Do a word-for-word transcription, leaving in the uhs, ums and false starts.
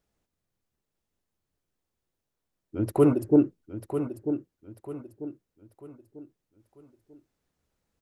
بتكون بتكون بتكون بتكون بتكون بتكون بتكون بتكون بتكون بتكون